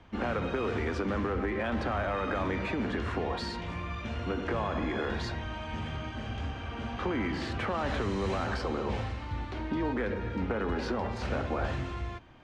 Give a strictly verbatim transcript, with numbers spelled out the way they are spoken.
Compatibility is a member of the Anti-Aragami Punitive Force, the God Eaters. Please try to relax a little. You'll get better results that way.